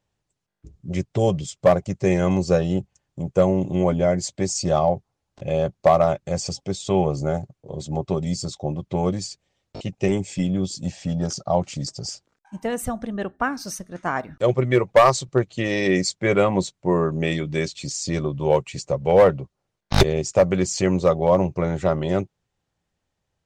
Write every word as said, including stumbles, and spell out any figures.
de todos, para que tenhamos aí, então, um olhar especial é, para essas pessoas, né? Os motoristas, condutores, que têm filhos e filhas autistas. Então esse é um primeiro passo, secretário? É um primeiro passo porque esperamos, por meio deste selo do Autista a Bordo, é, estabelecermos agora um planejamento